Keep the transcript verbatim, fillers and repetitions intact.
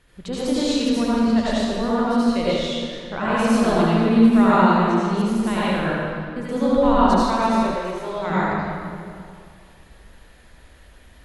Just as she was going to touch the foremost fish, her eyes fell on a green frog on his knees beside her. His little paws crossed over his little heart.